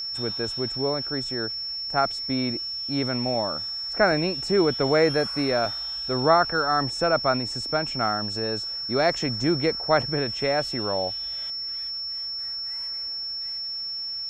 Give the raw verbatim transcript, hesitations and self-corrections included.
with this, which will increase your top speed even more. It's kind of neat too with the way that the uh, the rocker arm setup on these suspension arms is. You actually do get quite a bit of chassis roll.